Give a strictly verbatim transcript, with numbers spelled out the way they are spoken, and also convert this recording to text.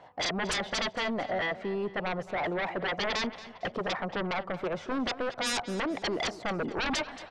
مباشرة في تمام الساعة الواحدة ظهرا. أكيد راح نكون معكم في عشرين دقيقة من الأسهم الأولى.